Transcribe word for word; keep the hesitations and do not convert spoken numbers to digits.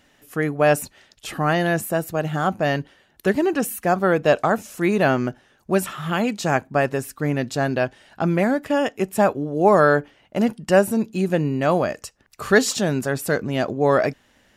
Free West trying to assess what happened, they're going to discover that our freedom was hijacked by this green agenda. America, it's at war, and it doesn't even know it. Christians are certainly at war.